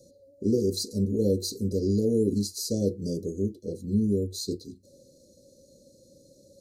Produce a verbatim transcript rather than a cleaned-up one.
lives and works in the Lower East Side neighborhood of New York City.